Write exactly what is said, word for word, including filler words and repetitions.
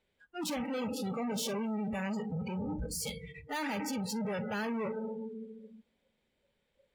目前可以提供的收益率大概是 百分之五点五， 大家还记不记得八月